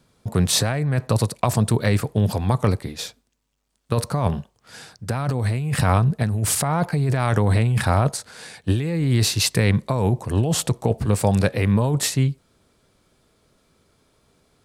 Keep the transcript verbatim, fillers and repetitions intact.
kunt zijn met dat het af en toe even ongemakkelijk is. Dat kan. Daardoor heen gaan en hoe vaker je daardoor heen gaat, leer je je systeem ook los te koppelen van de emotie